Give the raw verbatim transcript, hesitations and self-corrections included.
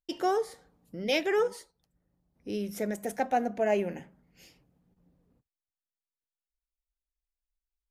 Chicos, negros y se me está escapando por ahí una.